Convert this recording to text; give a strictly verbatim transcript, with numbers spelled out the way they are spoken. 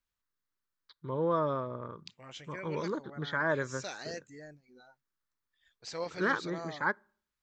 ما هو وعشان كده بقول لك، والله هو مش انا عارف بحسها بس. عادي يعني يا جدعان. بس هو فيلم لا، مش مش بصراحه. عك.